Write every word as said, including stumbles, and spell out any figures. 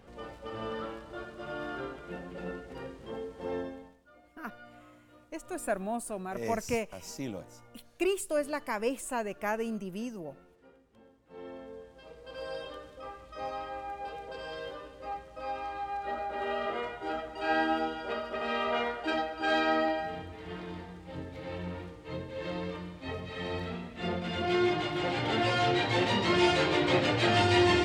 Esto es hermoso, Omar, es, porque así lo es. Cristo es la cabeza de cada individuo.